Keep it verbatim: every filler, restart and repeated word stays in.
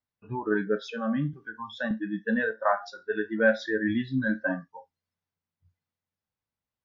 Introdurre il versionamento che consente di tenere traccia delle diverse release nel tempo.